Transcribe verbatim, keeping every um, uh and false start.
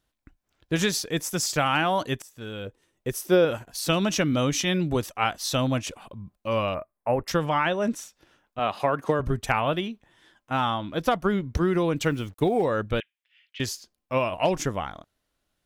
There's just, it's the style. It's the, it's the, so much emotion with uh, so much uh, ultra violence, uh, hardcore brutality. Um, it's not br- brutal in terms of gore, but just uh, ultra violent.